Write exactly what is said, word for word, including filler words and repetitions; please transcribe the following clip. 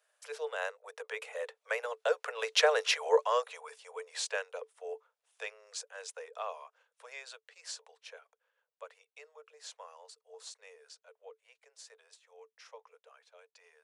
Little man with the big head may not openly challenge you or argue with you when you stand up for things as they are, for he is a peaceable chap, but he inwardly smiles or sneers at what he considers your troglodyte ideas.